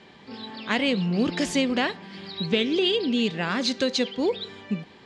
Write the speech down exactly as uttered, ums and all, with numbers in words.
అరే మూర్ఖసేవుడా, వెళ్ళి నీ రాజుతో చెప్పు,